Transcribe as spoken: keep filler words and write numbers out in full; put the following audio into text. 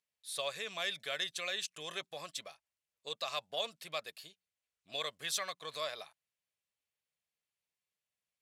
ଶହେ ମାଇଲ ଗାଡ଼ି ଚଳାଇ ଷ୍ଟୋରରେ ପହଞ୍ଚିବା ଓ ତାହା ବନ୍ଦ ଥିବା ଦେଖି ମୋର ଭୀଷଣ କ୍ରୋଧ ହେଲା।